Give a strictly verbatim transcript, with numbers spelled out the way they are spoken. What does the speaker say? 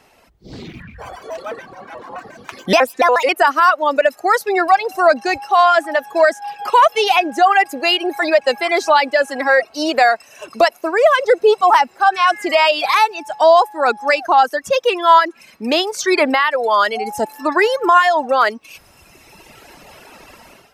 Yes, Stella, it's a hot one, but of course when you're running for a good cause, and of course coffee and donuts waiting for you at the finish line doesn't hurt either. But three hundred people have come out today, and it's all for a great cause. They're taking on Main Street in Matawan, and it's a three-mile run.